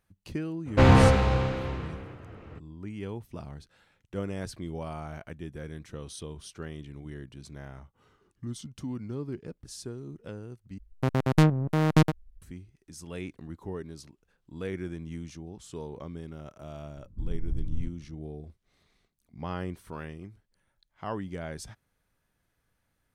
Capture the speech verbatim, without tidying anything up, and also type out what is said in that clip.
Kill Yourself with Leo Flowers. Don't ask me why I did that intro so strange and weird just now. Listen to another episode of Beefy. It's late and recording is later than usual, so I'm in a uh, later than usual mind frame. How are you guys?